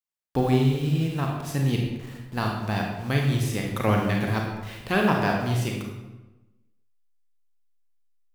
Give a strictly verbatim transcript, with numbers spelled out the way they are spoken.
ปุ๋ยหลับสนิทหลับแบบไม่มีเสียงกรนนะครับถ้าหลับแบบมีเสียง